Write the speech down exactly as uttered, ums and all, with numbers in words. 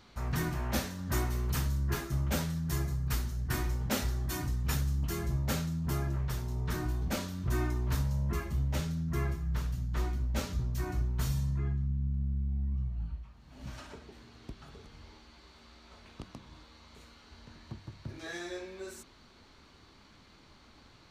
And then this